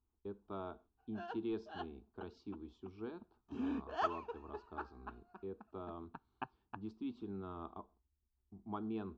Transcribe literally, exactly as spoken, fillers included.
Это интересный, красивый сюжет, талантливо рассказанный. Это действительно момент